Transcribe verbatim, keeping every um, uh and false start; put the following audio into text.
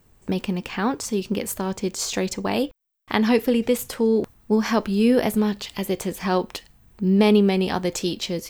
make an account so you can get started straight away. And hopefully this tool will help you as much as it has helped many, many other teachers